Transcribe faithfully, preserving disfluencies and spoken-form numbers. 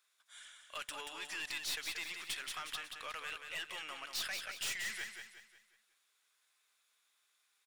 Og du har udgivet dit, så vidt jeg lige kunne tælle frem til, godt og vel, album nummer treogtyve.